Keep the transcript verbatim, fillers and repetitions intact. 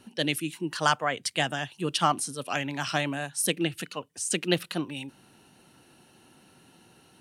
then if you can collaborate together, your chances of owning a home are significant, significantly